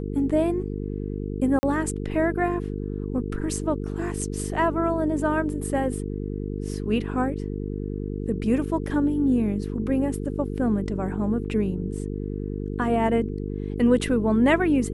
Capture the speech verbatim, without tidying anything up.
And then, in the last paragraph, where Percival clasps Averil in his arms and says, "Sweetheart, the beautiful coming years will bring us the fulfillment of our home of dreams," I added, "in which we will never use